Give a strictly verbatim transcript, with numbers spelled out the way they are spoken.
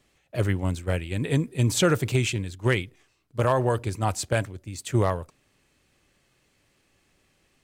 everyone's ready. And, and, and certification is great, but our work is not spent with these two-hour